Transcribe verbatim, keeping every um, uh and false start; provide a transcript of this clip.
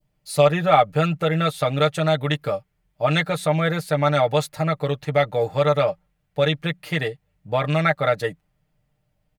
ଶରୀର ଆଭ୍ୟନ୍ତରୀଣ ସଂରଚନାଗୁଡ଼ିକ ଅନେକ ସମୟରେ ସେମାନେ ଅବସ୍ଥାନ କରୁଥିବା ଗହ୍ୱରର ପରିପ୍ରେକ୍ଷୀରେ ବର୍ଣ୍ଣନା କରାଯାଇଥାଏ ।